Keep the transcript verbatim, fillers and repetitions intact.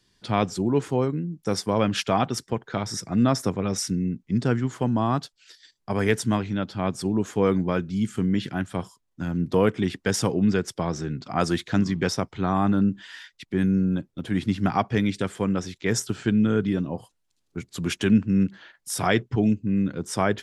Tat Solo-Folgen. Das war beim Start des Podcasts anders, da war das ein Interviewformat. Aber jetzt mache ich in der Tat Solo-Folgen, weil die für mich einfach ähm, deutlich besser umsetzbar sind. Also ich kann sie besser planen. Ich bin natürlich nicht mehr abhängig davon, dass ich Gäste finde, die dann auch zu bestimmten Zeitpunkten äh, Zeit